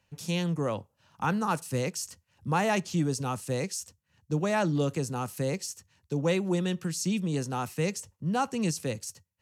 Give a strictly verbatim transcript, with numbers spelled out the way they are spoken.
can grow. I'm not fixed. My I Q is not fixed. The way I look is not fixed. The way women perceive me is not fixed. Nothing is fixed.